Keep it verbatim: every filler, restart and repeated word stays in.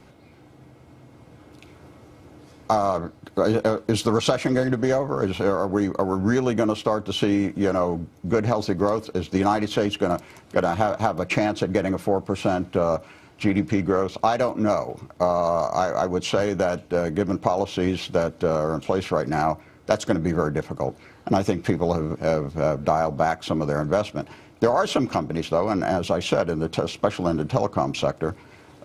Uh, is the recession going to be over? Is, are we are we really going to start to see, you know, good, healthy growth? Is the United States going to going to have, have a chance at getting a four percent uh, G D P growth? I don't know. Uh, I, I would say that uh, given policies that uh, are in place right now, that's going to be very difficult. And I think people have, have, have dialed back some of their investment. There are some companies, though, and as I said, in the te especially in the telecom sector,